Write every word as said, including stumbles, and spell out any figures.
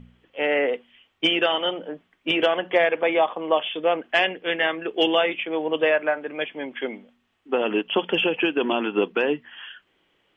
e, İranın İranı qərbə yaxınlaşdıran ən önəmli olay kimi bunu dəyərləndirmək mümkünmü? Bəli, çox təşəkkür edirəm Əli Rza bəy.